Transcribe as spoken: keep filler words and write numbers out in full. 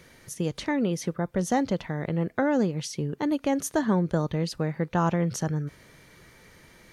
the attorneys who represented her in an earlier suit and against the home builders where her daughter and son-in-law